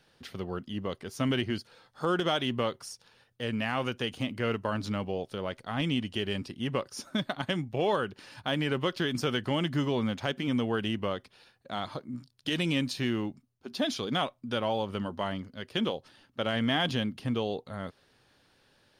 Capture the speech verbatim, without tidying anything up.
for the word ebook. It's somebody who's heard about ebooks, and now that they can't go to Barnes and Noble, they're like, I need to get into ebooks. I'm bored. I need a book to read. And so they're going to Google and they're typing in the word ebook, uh, getting into potentially, not that all of them are buying a Kindle, but I imagine Kindle uh,